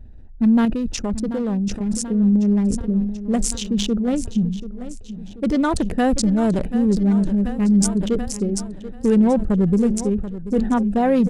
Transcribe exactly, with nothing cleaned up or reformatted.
and Maggie trotted along faster and more lightly, lest she should wake him. It did not occur to her that he was one of her friends the gypsies, who in all probability would have very